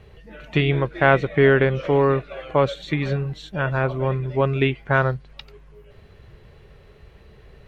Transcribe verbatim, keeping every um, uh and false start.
The team has appeared in four postseasons and has won one league pennant.